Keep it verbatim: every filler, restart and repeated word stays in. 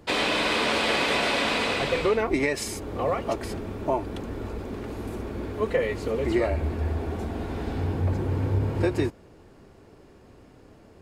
I can go now? Yes. All right. Oh. Okay, so let's yeah. try. That is